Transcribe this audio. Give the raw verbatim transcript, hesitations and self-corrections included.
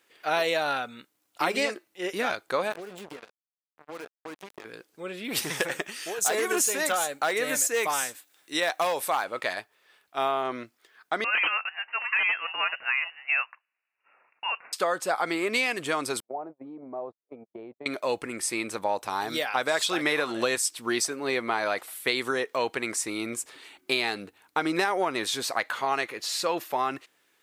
I um I give it, yeah. Go ahead. What did you give it? What, what did you give it? What did you give it? What, I give it a six. Time. I give it a six. Five. Yeah. Oh, five. Okay. Um, I mean, starts out. I mean, Indiana Jones has one of the most engaging opening scenes of all time. Yeah. I've actually made a list recently of my like favorite opening scenes, and I mean that one is just iconic. It's so fun.